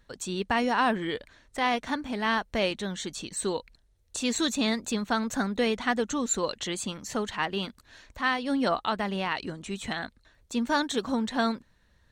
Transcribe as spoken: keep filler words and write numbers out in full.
即八月二日在堪培拉被正式起诉。起诉前，警方曾对他的住所执行搜查令，他拥有澳大利亚永居权。警方指控称，